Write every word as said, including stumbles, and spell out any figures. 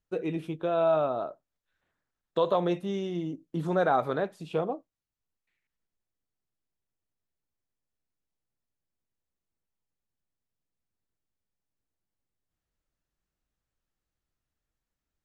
ele fica totalmente invulnerável, né? Que se chama?